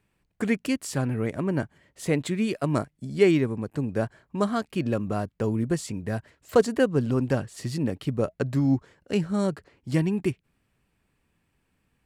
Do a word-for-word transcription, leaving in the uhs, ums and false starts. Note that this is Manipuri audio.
ꯀ꯭ꯔꯤꯀꯦꯠ ꯁꯥꯟꯅꯔꯣꯏ ꯑꯃꯅ ꯁꯦꯟꯆꯨꯔꯤ ꯑꯃ ꯌꯩꯔꯕ ꯃꯇꯨꯡꯗ ꯃꯍꯥꯛꯀꯤ ꯂꯝꯕꯥ ꯇꯧꯔꯤꯕꯁꯤꯡꯗ ꯐꯖꯗꯕ ꯂꯣꯟꯗꯥ ꯁꯤꯖꯤꯟꯅꯈꯤꯕ ꯑꯗꯨ ꯑꯩꯍꯥꯛ ꯌꯥꯅꯤꯡꯗꯦ ꯫